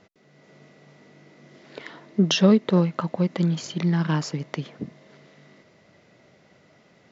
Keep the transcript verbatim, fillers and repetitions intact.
джой твой какой то не сильно развитый